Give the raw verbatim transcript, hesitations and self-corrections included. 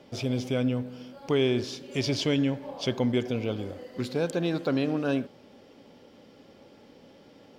Si en este año, pues ese sueño se convierte en realidad. Usted ha tenido también una